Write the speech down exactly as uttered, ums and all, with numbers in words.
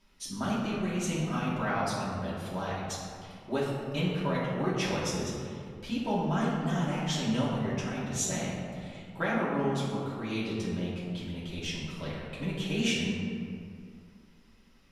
Might be raising eyebrows on red flags. With incorrect word choices, people might not actually know what you're trying to say. Grammar rules were created to make communication clear. Communication